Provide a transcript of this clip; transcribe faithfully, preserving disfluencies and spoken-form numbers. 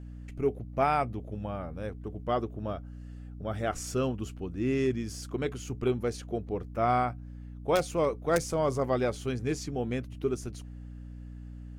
preocupado com uma, né, preocupado com uma, uma reação dos poderes? Como é que o Supremo vai se comportar? Qual é a sua, quais são as avaliações nesse momento de toda essa discussão?